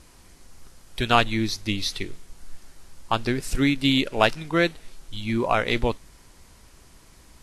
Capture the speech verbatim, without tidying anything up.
do not use these two. Under three D Lighting Grid, you are able